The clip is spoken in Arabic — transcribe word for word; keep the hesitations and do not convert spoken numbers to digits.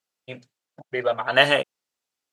بيبقى معناها